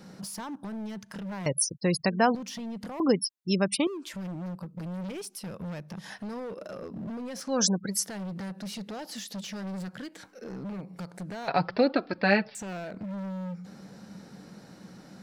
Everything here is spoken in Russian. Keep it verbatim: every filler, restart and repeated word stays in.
сам он не открывается. То есть тогда лучше и не трогать, и вообще ничего, ну, как бы не лезть в это. Ну, мне сложно представить, да, ту ситуацию, что человек закрыт, ну, как-то, да, а кто-то пытается